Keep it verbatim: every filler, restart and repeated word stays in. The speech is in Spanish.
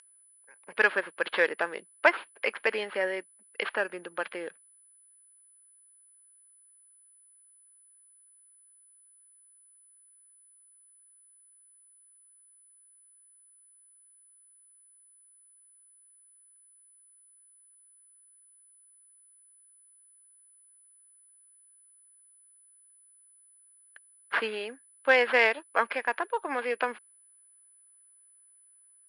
pero fue súper chévere también. Pues, experiencia de estar viendo un partido. Sí, puede ser, aunque acá tampoco hemos sido tan